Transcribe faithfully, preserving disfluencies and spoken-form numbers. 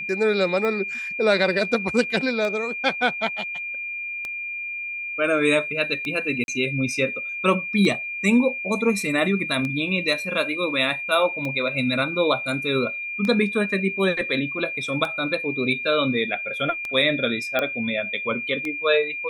metiéndole la mano en la garganta para sacarle la droga. Bueno, mira, fíjate, fíjate que sí es muy cierto. Pero pilla, tengo otro escenario que también desde hace ratico me ha estado como que va generando bastante duda. ¿Tú te has visto este tipo de películas que son bastante futuristas donde las personas pueden realizar con, mediante cualquier tipo de dispositivo